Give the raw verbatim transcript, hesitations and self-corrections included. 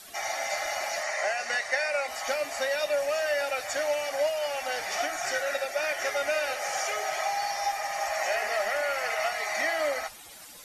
And McAdams comes the other way on a two-on-one and shoots it into the back of the net.